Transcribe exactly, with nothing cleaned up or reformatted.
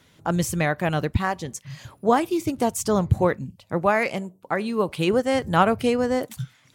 uh, Miss America and other pageants. Why do you think that's still important? Or why? And are you okay with it? Not okay with it?